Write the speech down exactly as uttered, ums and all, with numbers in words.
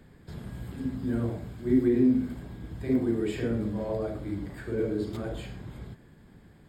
No, we, we didn't think we were sharing the ball like we could have as much.